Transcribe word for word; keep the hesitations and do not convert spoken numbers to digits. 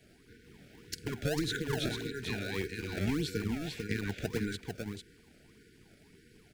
I pull these cards out, and I, and I use them, and I put them as, put them as